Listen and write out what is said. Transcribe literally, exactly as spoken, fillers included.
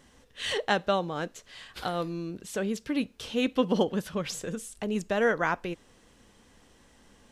at Belmont. Um, so he's pretty capable with horses, and he's better at rapping.